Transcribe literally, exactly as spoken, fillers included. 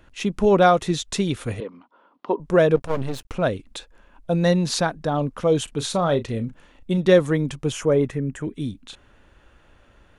She poured out his tea for him, put bread upon his plate, and then sat down close beside him, endeavouring to persuade him to eat.